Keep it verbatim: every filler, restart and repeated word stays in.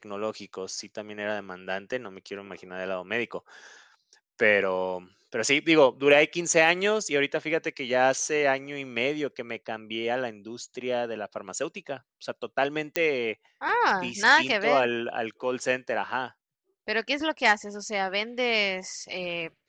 tecnológico sí también era demandante, no me quiero imaginar del lado médico. Pero, pero sí, digo, duré ahí quince años y ahorita fíjate que ya hace año y medio que me cambié a la industria de la farmacéutica. O sea, totalmente ah, distinto nada que ver. Al, al call center, ajá. ¿Pero qué es lo que haces? O sea, ¿vendes eh,